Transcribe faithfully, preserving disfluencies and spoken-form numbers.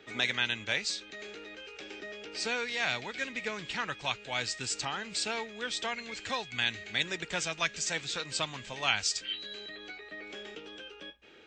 Mega Man in base. So yeah, we're going to be going counterclockwise this time, so we're starting with Cold Man, mainly because I'd like to save a certain someone for last.